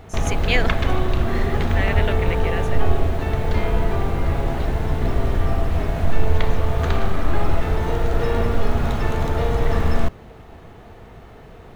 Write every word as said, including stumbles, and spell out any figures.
Sin miedo. Haga lo que le quiera hacer.